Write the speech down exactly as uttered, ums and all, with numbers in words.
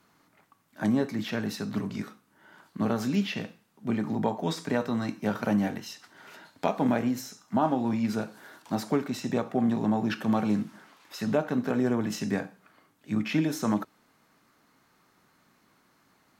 Они отличались от других, но различия были глубоко спрятаны и охранялись. Папа Морис, мама Луиза, насколько себя помнила малышка Марлин, всегда контролировали себя и учили самоконтролю.